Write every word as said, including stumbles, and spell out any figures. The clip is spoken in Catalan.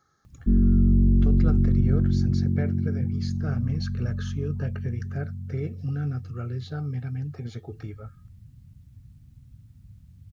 Tot l'anterior sense perdre de vista a més que l'acció d'acreditar té una naturalesa merament executiva.